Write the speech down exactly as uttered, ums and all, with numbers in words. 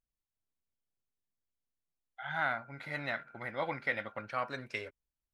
อ่าคุณเคนเนี่ยผมเห็นว่าคุณเคนเนี่ยเป็นคนชอบเล่นเกม